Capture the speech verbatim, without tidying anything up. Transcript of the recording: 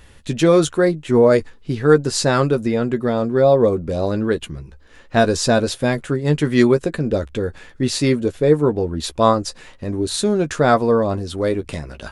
To Joe's great joy, he heard the sound of the Underground Railroad bell in Richmond, had a satisfactory interview with the conductor, received a favorable response, and was soon a traveler on his way to Canada.